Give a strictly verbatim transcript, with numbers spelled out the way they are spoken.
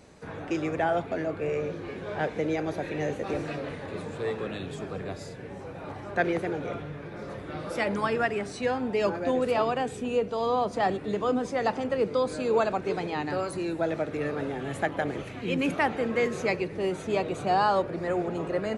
Equilibrados con lo que teníamos a fines de septiembre. ¿Qué sucede con el supergas? También se mantiene. O sea, no hay variación de no octubre, variación. Ahora sigue todo, o sea, le podemos decir a la gente que todo sigue igual a partir de mañana. Todo sigue igual a partir de mañana, exactamente. En esta tendencia que usted decía que se ha dado, primero hubo un incremento,